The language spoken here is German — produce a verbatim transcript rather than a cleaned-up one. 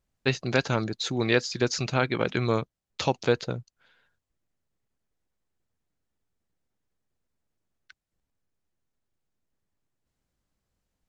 schlechten Wetter haben wir zu. Und jetzt die letzten Tage war halt immer Top-Wetter.